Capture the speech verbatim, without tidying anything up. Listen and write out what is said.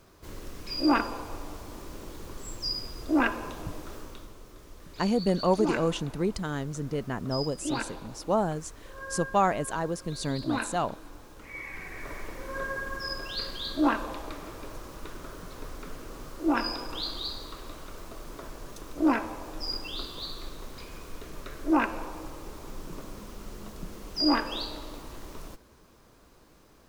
I had been over the ocean three times and did not know what seasickness was, so far as I was concerned myself.